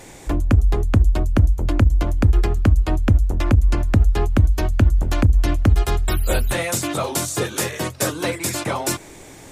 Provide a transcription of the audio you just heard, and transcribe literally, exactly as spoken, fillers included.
The dance floor silly.